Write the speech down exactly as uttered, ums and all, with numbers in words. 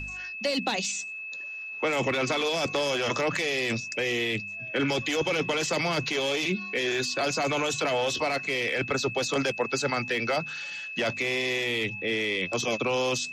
del país. Bueno, cordial saludo a todos. Yo creo que eh, el motivo por el cual estamos aquí hoy es alzando nuestra voz para que el presupuesto del deporte se mantenga, ya que eh, nosotros